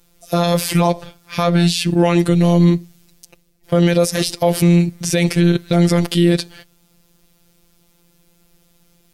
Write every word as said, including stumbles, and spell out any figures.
Äh, Flop habe ich Ron genommen, weil mir das echt auf den Senkel langsam geht.